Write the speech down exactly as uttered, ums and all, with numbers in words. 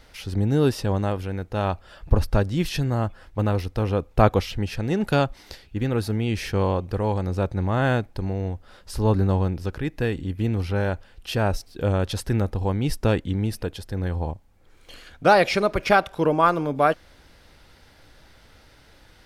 що змінилося, вона вже не та проста дівчина, вона вже теж, також міщанинка, і він розуміє, що дороги назад немає, тому село для нього закрите, і він вже част, частина того міста, і міста частина його. Так, да, якщо на початку роману ми бачимо,